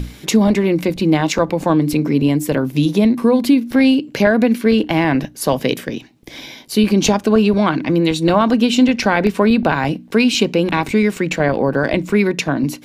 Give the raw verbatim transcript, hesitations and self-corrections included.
two hundred fifty natural performance ingredients that are vegan, cruelty-free, paraben-free, and sulfate-free. So you can shop the way you want. I mean, there's no obligation to try before you buy, free shipping after your free trial order, and free returns.